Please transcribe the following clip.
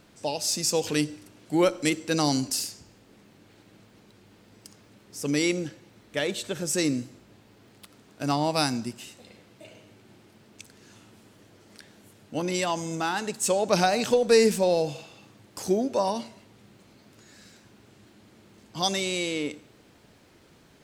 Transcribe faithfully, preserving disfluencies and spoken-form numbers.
passe so ein bisschen gut miteinander. So mehr im geistlichen Sinn eine Anwendung. Als ich am Montag zu oben heimgekommen bin von Kuba, habe ich